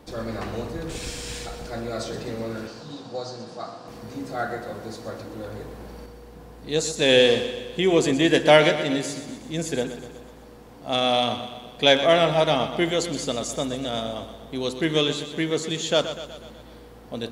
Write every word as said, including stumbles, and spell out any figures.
Determine a motive. Can you ascertain whether he was in fact the target of this particular hit? Yes, uh, he was indeed a target in this incident. Uh, Clive Arnold had a previous misunderstanding. Uh, he was previously, previously shot on the